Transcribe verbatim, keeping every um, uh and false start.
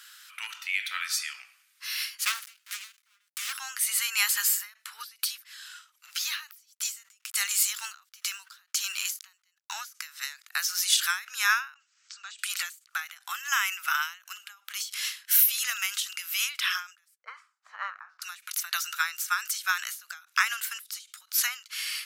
durch Digitalisierung. Sie sehen ja das sehr positiv. Wie hat sich diese Digitalisierung auf die Demokratie in Estland denn ausgewirkt? Also Sie schreiben ja zum Beispiel, dass bei der Online-Wahl unglaublich viele Menschen gewählt haben. Das ist, äh, zum Beispiel zwanzig dreiundzwanzig waren es sogar einundfünfzig Prozent.